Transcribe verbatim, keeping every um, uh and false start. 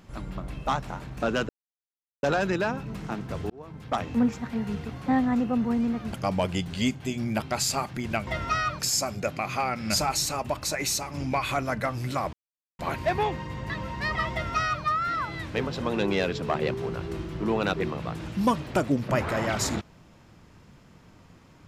ang mga bata. Padadala nila ang kabuuang bayan. Umalis na kayo rito. Nanganganib ang buhay nila rito. Nakamagigiting nakasapi ng sandatahan sasabak sa isang mahalagang laban. Ebong! May masamang nangyayari sa bahayan po natin. Tulungan natin mga bata. Magtagumpay kaya sila